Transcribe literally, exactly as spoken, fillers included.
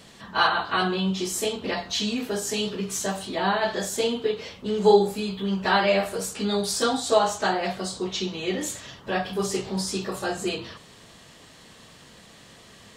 a, a mente sempre ativa, sempre desafiada, sempre envolvido em tarefas que não são só as tarefas rotineiras, para que você consiga fazer